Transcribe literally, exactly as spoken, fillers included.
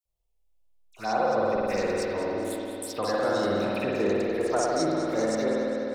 Claro, porque son son herramientas que te que facilitan, que